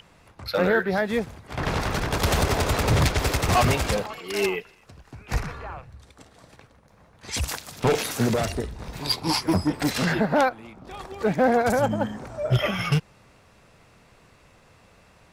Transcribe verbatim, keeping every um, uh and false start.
Right here, behind you. On me? Yeah. Oh, in the basket.